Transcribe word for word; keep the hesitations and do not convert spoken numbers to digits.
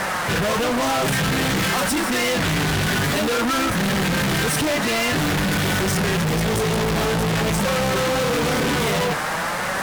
Well, the walls are too thin, and the roof is caved in. This is the